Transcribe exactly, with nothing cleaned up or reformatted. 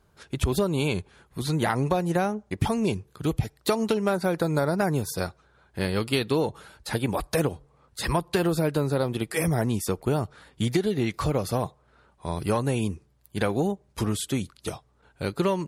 이 조선이 무슨 양반이랑 평민 그리고 백정들만 살던 나라는 아니었어요. 예, 여기에도 자기 멋대로 제멋대로 살던 사람들이 꽤 많이 있었고요. 이들을 일컬어서 어, 연예인이라고 부를 수도 있죠. 예, 그럼